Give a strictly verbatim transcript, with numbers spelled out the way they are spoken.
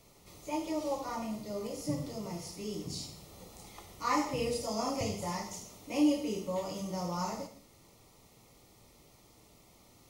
Thank you for coming to listen to my speech. I feel strongly that many people in the world